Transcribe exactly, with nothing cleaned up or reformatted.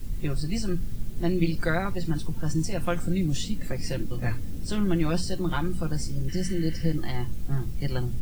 Jo, så ligesom man ville gøre, hvis man skulle præsentere folk for ny musik, for eksempel. Ja. Så ville man jo også sætte en ramme for, der siger, at det er sådan lidt hen af ja. et eller andet.